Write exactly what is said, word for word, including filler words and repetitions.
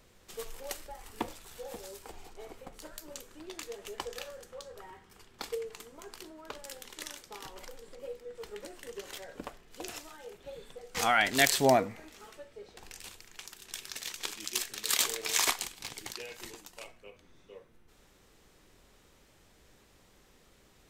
The quarterback missed balls, and it certainly seems as if the veteran quarterback is much more than an insurance policy, just in case Mitchell Trubisky gets hurt. Jim Ryan Case said. All right, next one.